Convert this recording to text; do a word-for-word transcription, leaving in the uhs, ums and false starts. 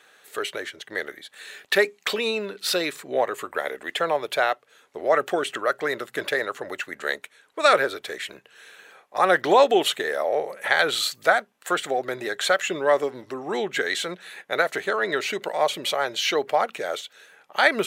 First Nations communities. Take clean, safe water for granted. We turn on the tap, the water pours directly into the container from which we drink, without hesitation. On a global scale, has that, first of all, been the exception rather than the rule, Jason? And after hearing your super awesome science show podcast, I'm